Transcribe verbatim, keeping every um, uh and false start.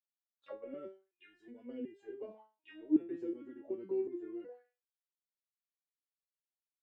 讲完了，有请完卖力学霸，你永远比小哥这里获得高中学位。